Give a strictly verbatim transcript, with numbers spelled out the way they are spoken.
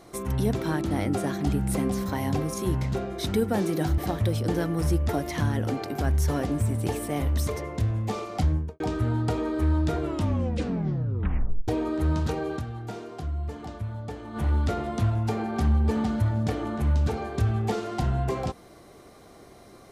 Ihr Partner in Sachen lizenzfreier Musik. Stöbern Sie doch einfach durch unser Musikportal und überzeugen Sie sich selbst.